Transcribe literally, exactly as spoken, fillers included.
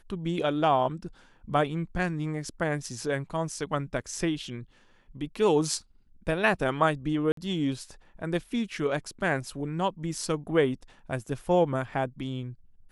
to be alarmed by impending expenses and consequent taxation, because the latter might be reduced and the future expense would not be so great as the former had been.